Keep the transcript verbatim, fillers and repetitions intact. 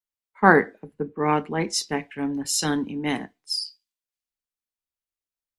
part of the broad light spectrum the Sun emits.